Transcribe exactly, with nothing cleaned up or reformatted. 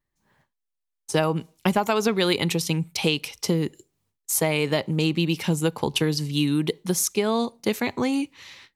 So I thought that was a really interesting take to say that maybe because the cultures viewed the skill differently,